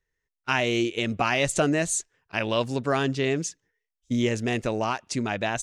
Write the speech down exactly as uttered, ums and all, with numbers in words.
I am biased on this. I love LeBron James. He has meant a lot to my basketball.